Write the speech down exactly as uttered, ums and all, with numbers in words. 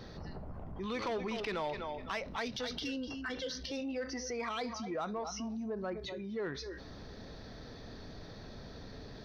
You look all weak and all. I I just came I just came here to say hi to you. I'm not seeing you in like two years.